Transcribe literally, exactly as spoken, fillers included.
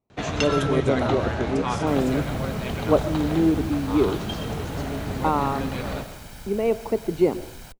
That is way back door. Explain what you knew to be you. Um, you may have quit the gym.